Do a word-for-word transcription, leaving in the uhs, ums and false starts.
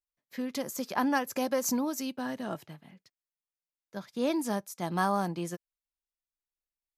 fühlte es sich an, als gäbe es nur sie beide auf der Welt. Doch jenseits der Mauern dieses